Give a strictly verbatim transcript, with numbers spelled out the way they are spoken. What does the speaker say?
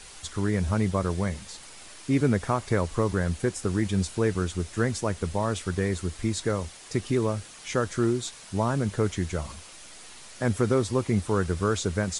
Korean honey butter wings. Even the cocktail program fits the region's flavors with drinks like the bars for days with pisco, tequila, chartreuse, lime and gochujang. And for those looking for a diverse event